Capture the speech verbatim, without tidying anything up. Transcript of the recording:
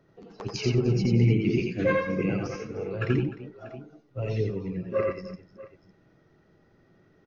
ku kibuga cy'indege i Kanombe abafana bari bayobowe na Perezida